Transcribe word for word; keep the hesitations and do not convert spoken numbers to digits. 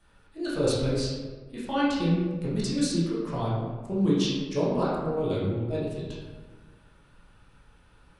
In the first place, you find him committing a secret crime from which John Blackmore alone will benefit.